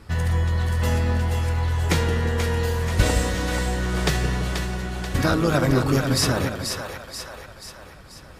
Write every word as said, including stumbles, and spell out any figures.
Da allora vengo qui a pensare, a pensare.